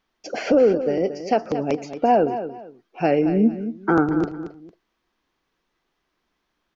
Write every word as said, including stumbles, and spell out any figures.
This further separates both home and